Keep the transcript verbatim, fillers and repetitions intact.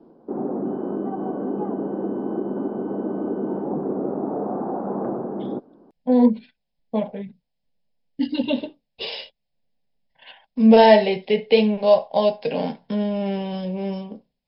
Mm, correcto. Vale, te tengo otro. Mm,